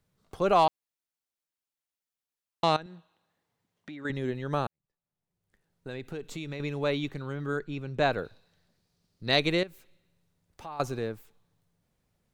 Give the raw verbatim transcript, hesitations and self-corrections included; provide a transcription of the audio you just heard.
Put on, be renewed in your mind. Let me put it to you maybe in a way you can remember even better. Negative, positive,